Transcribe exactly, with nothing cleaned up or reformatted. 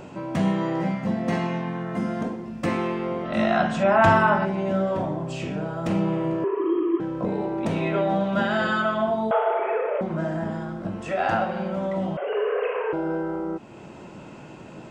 Yeah, I drive your own truck. Hope you don't mind, oh man, I'm driving home.